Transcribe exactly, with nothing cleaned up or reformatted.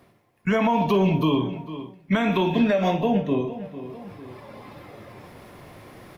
Lemon dondu. Mən dondum, lemon dondu.